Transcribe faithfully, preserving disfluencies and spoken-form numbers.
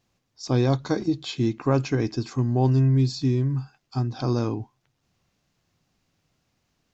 Sayaka Ichii graduated from Morning Musume and Hello!